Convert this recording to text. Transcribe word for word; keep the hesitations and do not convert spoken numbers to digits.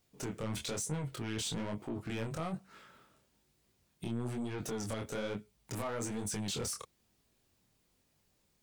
typem wczesnym, który jeszcze nie ma pół klienta i mówi mi, że to jest warte dwa razy więcej niż Escort.